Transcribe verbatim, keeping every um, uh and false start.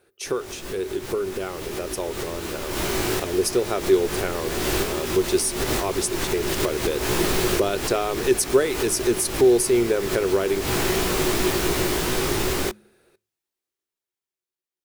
church, it, it burned down, and that's all gone now. Um, they still have the old town, um, which has obviously changed quite a bit. But um, it's great. It's it's cool seeing them kind of riding